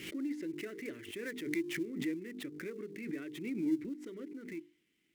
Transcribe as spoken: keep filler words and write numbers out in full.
લોકોની સંખ્યાથી આશ્ચર્યચકિત છું જેમને ચક્રવૃદ્ધિ વ્યાજની મૂળભૂત સમજ નથી.